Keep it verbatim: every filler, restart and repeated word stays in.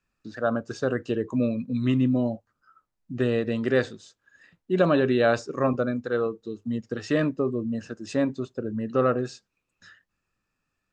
Realmente se requiere como un, un mínimo de, de ingresos. Y la mayoría rondan entre los dos mil trescientos, dos mil setecientos, tres mil dólares.